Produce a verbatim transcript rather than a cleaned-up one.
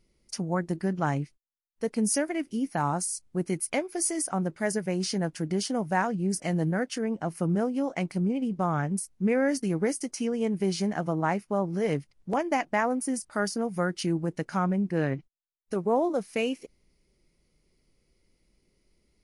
toward the good life. The conservative ethos, with its emphasis on the preservation of traditional values and the nurturing of familial and community bonds, mirrors the Aristotelian vision of a life well lived, one that balances personal virtue with the common good. The role of faith